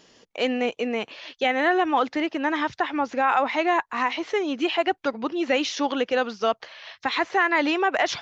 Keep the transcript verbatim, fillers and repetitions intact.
إن إن يعني أنا لمّا قُلت لِك إن أنا هافتح مزرعة أو حاجة، هاحس إن دي حاجة بتربطني زي الشغل كده بالضبط، فحاسة أنا ليه ما أبقاش